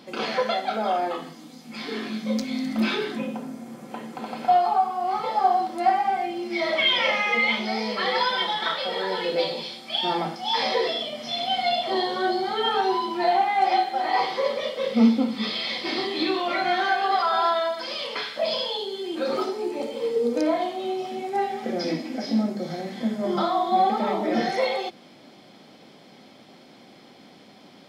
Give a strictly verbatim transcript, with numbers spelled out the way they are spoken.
Lord. Oh, baby. Mama. Oh, baby. You're not baby. Kasi mantuhan. Oh, baby.